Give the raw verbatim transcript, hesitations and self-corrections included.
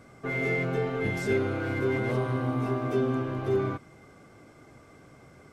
It's so long.